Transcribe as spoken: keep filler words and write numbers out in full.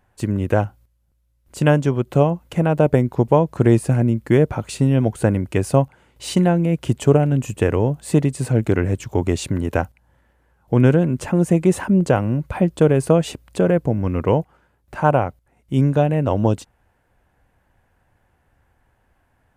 집니다. 지난주부터 캐나다 밴쿠버 그레이스 한인교회 박신일 목사님께서 신앙의 기초라는 주제로 시리즈 설교를 해주고 계십니다. 오늘은 창세기 삼 장 팔 절에서 십 절의 본문으로 타락, 인간의 넘어짐,